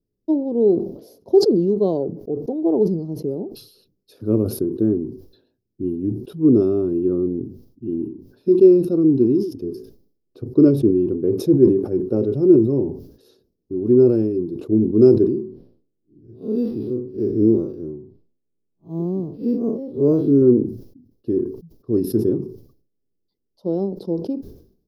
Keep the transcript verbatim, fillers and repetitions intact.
으로 커진 이유가 어떤 거라고 생각하세요? 제가 봤을 땐 이 유튜브나 이런 이 세계 사람들이 이제 접근할 수 있는 이런 매체들이 발달을 하면서 이 우리나라의 이제 좋은 문화들이 아. 좋아하시는 게 그거 있으세요? 저요? 저 케이